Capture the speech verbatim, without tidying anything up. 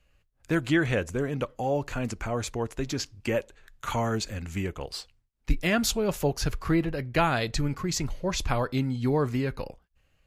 They're gearheads. They're into all kinds of power sports. They just get cars and vehicles. The AmSoil folks have created a guide to increasing horsepower in your vehicle.